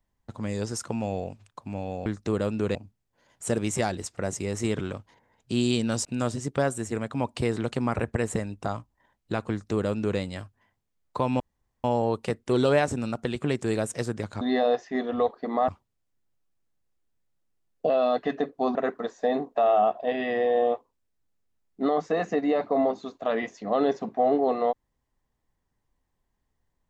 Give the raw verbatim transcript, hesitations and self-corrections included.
Comedios es como, como cultura hondureña, serviciales, por así decirlo. Y no, s- no sé si puedas decirme como qué es lo que más representa la cultura hondureña. Como o que tú lo veas en una película y tú digas, eso es de acá. Podría decir lo que más, ah, que te puedo- representa. Eh, no sé, sería como sus tradiciones, supongo, ¿no?